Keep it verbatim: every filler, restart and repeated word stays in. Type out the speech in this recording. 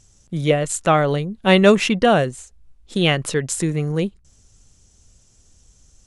"Yes, darling, I know she does," he answered soothingly.